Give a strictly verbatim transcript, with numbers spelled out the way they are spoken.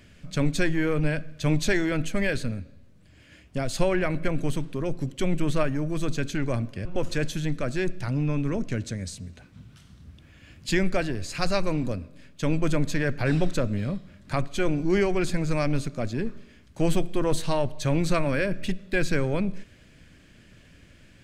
정책위원회, 정책위원 총회에서는 서울 양평 고속도로 국정조사 요구서 제출과 함께 법 재추진까지 당론으로 결정했습니다. 지금까지 사사건건 정부 정책의 발목 잡으며 각종 의혹을 생성하면서까지 고속도로 사업 정상화에 핏대 세워온